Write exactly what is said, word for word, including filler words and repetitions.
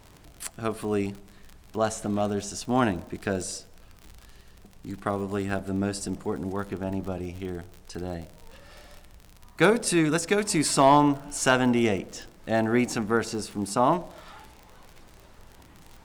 hopefully bless the mothers this morning, because you probably have the most important work of anybody here today. Go to, let's go to Psalm seventy-eight and read some verses from Psalm.